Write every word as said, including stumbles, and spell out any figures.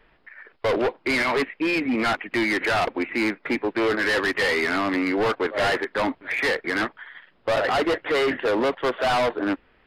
But, you know, it's easy not to do your job. We see people doing it every day, you know. I mean, you work with guys that don't do shit, you know. But I get paid to look for fouls, and if